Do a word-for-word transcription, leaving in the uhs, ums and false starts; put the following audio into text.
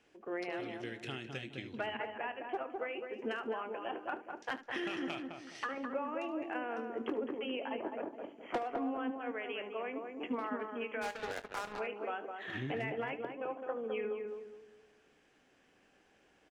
Graham. You're very kind, thank you. But I've got to tell Grace it's not long enough. I'm going um, to see, I saw them once already. I'm going tomorrow to see a doctor on weight loss, mm-hmm. and I'd like to know from you